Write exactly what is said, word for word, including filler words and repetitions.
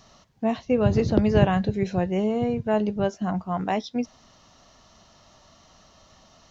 وقتی بازی تو میذارن تو فیفا دی ولی باز هم کامبک میزنن